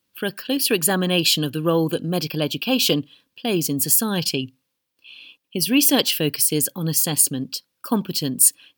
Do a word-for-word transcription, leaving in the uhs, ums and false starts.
for a closer examination of the role that medical education plays in society. His research focuses on assessment, competence,